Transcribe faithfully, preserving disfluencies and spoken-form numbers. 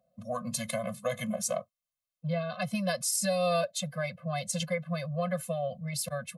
important to kind of recognize that. Yeah, I think that's such a great point. Such a great point. Wonderful research,